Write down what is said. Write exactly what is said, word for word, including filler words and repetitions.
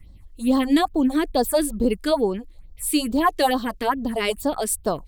ह्यांना पुन्हा तसंच भिरकवून सीध्या तळहातात धरायचं असतं.